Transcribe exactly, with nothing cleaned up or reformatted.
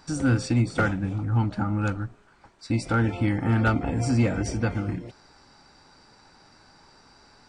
This is the city you started in, your hometown, whatever. So you started here, and um, this is yeah, this is definitely.